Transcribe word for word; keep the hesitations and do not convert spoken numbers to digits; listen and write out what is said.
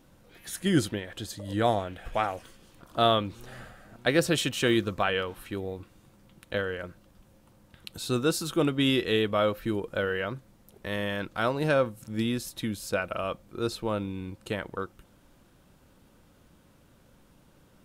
Excuse me, I just yawned. Wow. Um, I guess I should show you the biofuel area. So this is going to be a biofuel area, and I only have these two set up. This one can't work